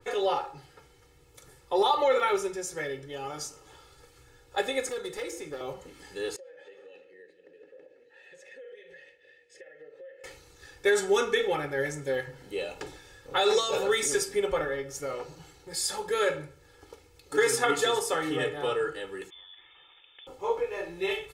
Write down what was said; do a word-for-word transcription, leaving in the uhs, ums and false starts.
A lot. A lot more than I was anticipating, to be honest. I think it's going to be tasty, though. This big one here is going to be the problem. It's going to be... It's got to go quick. There's one big one in there, isn't there? Yeah. I love Reese's peanut butter eggs, though. They're so good. Chris, how jealous are you right now? Peanut butter everything. I'm hoping that Nick